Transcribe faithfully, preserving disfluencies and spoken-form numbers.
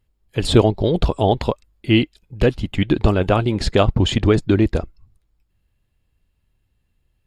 Elle se rencontre entre et d'altitude dans la Darling Scarp au sud-ouest de l'État.